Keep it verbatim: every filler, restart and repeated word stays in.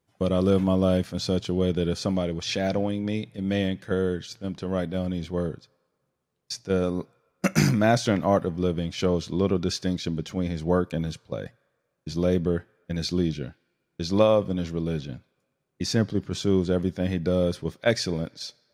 But I live my life in such a way that if somebody was shadowing me, it may encourage them to write down these words. It's the master and art of living shows little distinction between his work and his play, his labor and his leisure, his love and his religion. He simply pursues everything he does with excellence